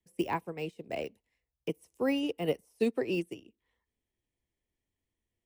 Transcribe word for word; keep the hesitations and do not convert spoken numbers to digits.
The Affirmation Babe. It's free and it's super easy.